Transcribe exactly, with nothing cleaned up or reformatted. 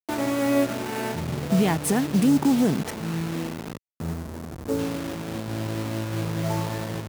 Viață din cuvânt.